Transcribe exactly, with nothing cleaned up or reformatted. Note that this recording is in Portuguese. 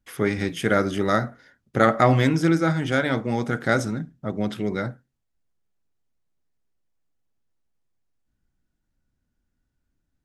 que foi retirado de lá, para ao menos eles arranjarem alguma outra casa, né? Algum outro lugar.